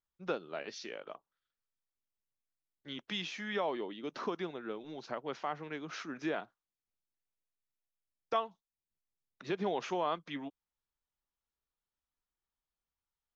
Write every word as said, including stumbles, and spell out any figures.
等来写的。你必须要有一个特定的人物才会发生这个事件。当，你先听我说完，比如